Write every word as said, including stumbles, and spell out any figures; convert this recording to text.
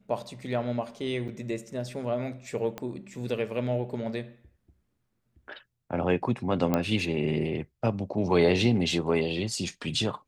particulièrement marqué ou des destinations vraiment que tu, reco- tu voudrais vraiment recommander? Alors écoute, moi dans ma vie, j'ai pas beaucoup voyagé, mais j'ai voyagé, si je puis dire.